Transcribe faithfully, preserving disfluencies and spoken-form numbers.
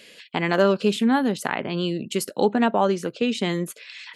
and another location on the other side. And you just open up all these locations